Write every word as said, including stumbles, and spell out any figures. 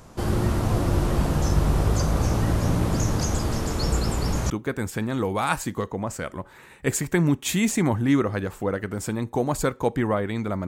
Que te enseñan lo básico de cómo hacerlo. Existen muchísimos libros allá afuera que te enseñan cómo hacer copywriting de la manera